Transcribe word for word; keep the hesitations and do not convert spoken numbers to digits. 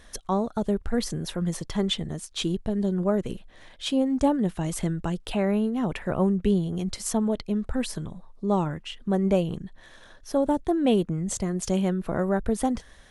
all other persons from his attention as cheap and unworthy, she indemnifies him by carrying out her own being into somewhat impersonal, large, mundane, so that the maiden stands to him for a representative